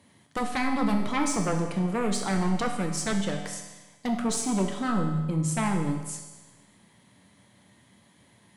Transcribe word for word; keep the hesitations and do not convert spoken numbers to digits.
They found it impossible to converse on indifferent subjects, and proceeded home in silence.